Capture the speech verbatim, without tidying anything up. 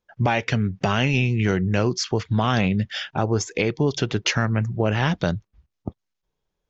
By combining your notes with mine, I was able to determine what happened.